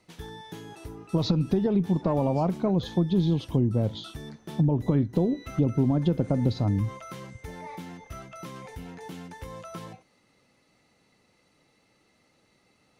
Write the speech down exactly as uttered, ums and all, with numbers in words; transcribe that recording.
La centella li portava a la barca les fotges i els collverds, amb el coll tou i el plomatge tacat de sang.